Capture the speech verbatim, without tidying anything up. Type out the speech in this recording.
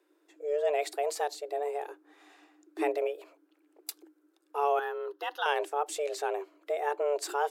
ydet en ekstra indsats i denne her pandemi. Og øhm, deadline for opsigelserne, det er den tredivte